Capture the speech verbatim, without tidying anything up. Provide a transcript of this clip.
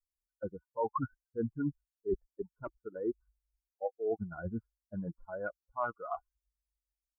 As a focused sentence, it encapsulates or organizes an entire paragraph.